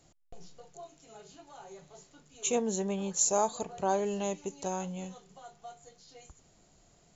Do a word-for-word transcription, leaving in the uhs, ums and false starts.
чем заменить сахар правильное питание